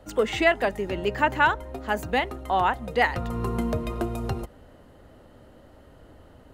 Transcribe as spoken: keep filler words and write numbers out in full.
को शेयर करते हुए लिखा था हस्बैंड और डैड।